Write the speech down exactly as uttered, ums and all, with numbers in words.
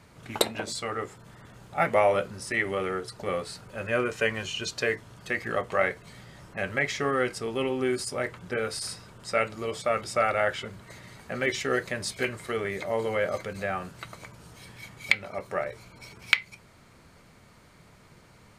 you can just sort of eyeball it and see whether it's close. And the other thing is just take take your upright and make sure it's a little loose like this, side to little side to side action, and make sure it can spin freely all the way up and down in the upright.